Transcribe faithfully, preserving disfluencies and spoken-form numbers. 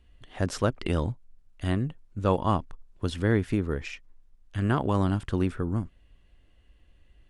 had slept ill, and, though up, was very feverish, and not well enough to leave her room.